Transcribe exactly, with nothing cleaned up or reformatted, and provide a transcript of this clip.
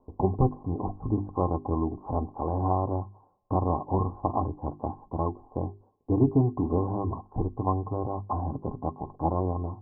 Komplexní osudy skladatelů Franze Lehára, Karla Orfa a Richarda Strause, dirigentů Wilhelma Furtwänglera a Herberta von Karajana,